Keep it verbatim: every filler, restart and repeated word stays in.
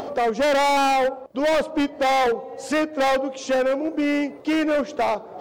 Hospital Geral, do Hospital Central do Quixeramobim, que não está